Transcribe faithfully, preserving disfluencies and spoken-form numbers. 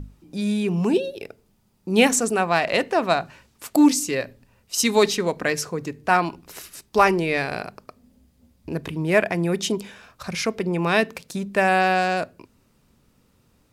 И мы, не осознавая этого, в курсе всего, чего происходит. Там в плане, например, они очень хорошо поднимают какие-то